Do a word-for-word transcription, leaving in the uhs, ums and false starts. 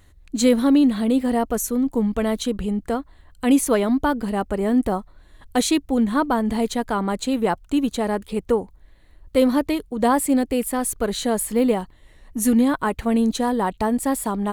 जेव्हा मी न्हाणीघरापासून कुंपणाची भिंत आणि स्वयंपाकघरापर्यंत अशी पुन्हा बांधायच्या कामाची व्याप्ती विचारात घेतो, तेव्हा ते उदासीनतेचा स्पर्श असलेल्या जुन्या आठवणींच्या लाटांचा सामना